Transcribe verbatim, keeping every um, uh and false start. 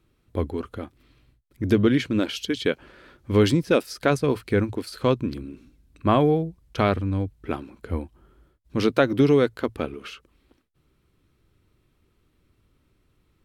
pogórka. Gdy byliśmy na szczycie, woźnica wskazał w kierunku wschodnim małą, czarną plamkę, może tak dużą jak kapelusz.